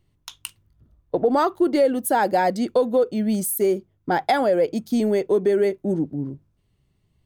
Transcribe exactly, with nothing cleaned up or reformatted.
Okpomọkụ dị elu taa ga-adị ogo iri ise ma enwere ike inwe obere urukpuru.